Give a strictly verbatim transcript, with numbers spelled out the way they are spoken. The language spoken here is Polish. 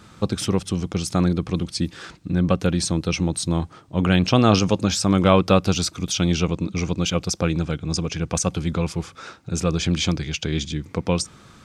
tych surowców wykorzystanych do produkcji baterii są też mocno ograniczone, a żywotność samego auta też jest krótsza niż żywotność auta spalinowego. No zobacz, ile Passatów i Golfów z lat osiemdziesiątych jeszcze jeździ po Polsce.